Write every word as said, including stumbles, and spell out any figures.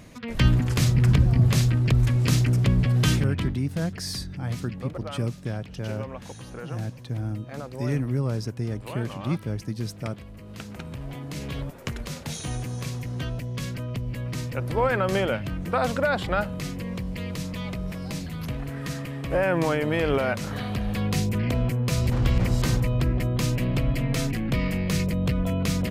Character defects. I've heard people joke that uh, that um, they didn't realize that they had character defects. They just thought. Ja tvojina, Mile. Daš greš, ne? E, moj Mile.